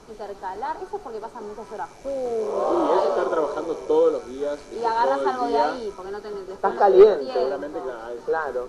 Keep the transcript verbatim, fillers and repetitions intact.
Intercalar, eso es porque pasan muchas horas juntos. Y es estar trabajando todos los días. Y agarras algo de ahí, porque no tenés... Estás caliente. Seguramente, claro.